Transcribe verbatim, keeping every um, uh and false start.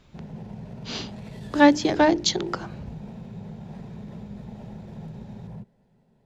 братья радченко.